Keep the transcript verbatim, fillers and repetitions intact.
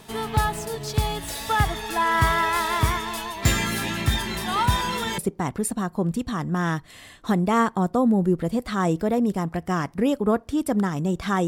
สิบแปดพฤษภาคมที่ผ่านมา Honda Automobile ประเทศไทยก็ได้มีการประกาศเรียกรถที่จำหน่ายในไทย